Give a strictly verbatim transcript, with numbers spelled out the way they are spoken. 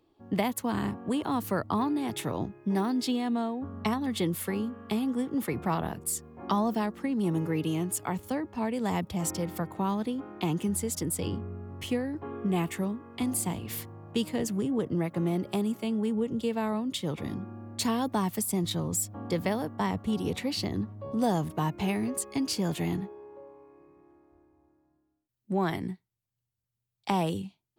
That's why we offer all-natural, non-G M O, allergen-free, and gluten-free products. All of our premium ingredients are third-party lab tested for quality and consistency. Pure, natural, and safe. Because we wouldn't recommend anything we wouldn't give our own children. Child Life Essentials, developed by a pediatrician, loved by parents and children. one. A.